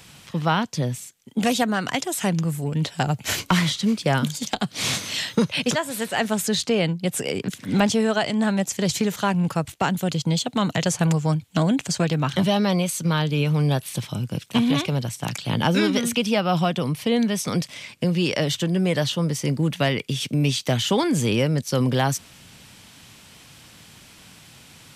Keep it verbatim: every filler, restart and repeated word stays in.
Privates? Weil ich ja mal im Altersheim gewohnt habe. Ach, stimmt ja. ja. Ich lasse es jetzt einfach so stehen. Jetzt, manche HörerInnen haben jetzt vielleicht viele Fragen im Kopf. Beantworte ich nicht. Ich habe mal im Altersheim gewohnt. Na und? Was wollt ihr machen? Wir haben ja nächstes Mal die hundertste Folge. Ich glaub, mhm. Vielleicht können wir das da erklären. Also mhm. es geht hier aber heute um Filmwissen und irgendwie äh, stünde mir das schon ein bisschen gut, weil ich mich da schon sehe mit so einem Glas